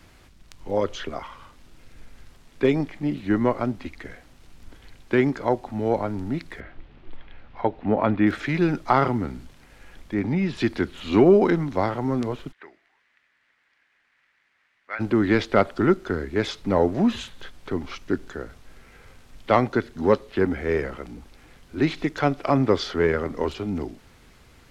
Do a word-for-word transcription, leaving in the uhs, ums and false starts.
Ratschlag. Denk nicht immer an Dicke. Denk auch more an Micke. Auch more an die vielen Armen, die nie sittet so im Warmen, was du. Wenn du jetzt dat Glücke, jetzt nou wusst zum Stücke, danket Gott dem Herren, Lichte kann anders wären als nu.